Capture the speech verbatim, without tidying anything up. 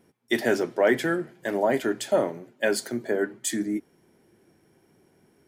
It has a brighter and lighter tone as compared to the